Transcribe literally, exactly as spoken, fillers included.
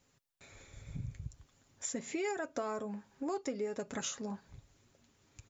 София Ротару. Вот и лето прошло.